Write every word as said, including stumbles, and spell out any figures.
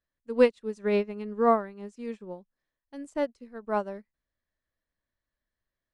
The witch was raving and roaring as usual, and said to her brother,